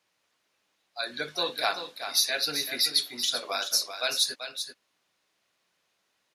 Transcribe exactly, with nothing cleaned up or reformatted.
El lloc del camp i certs edificis conservats van ser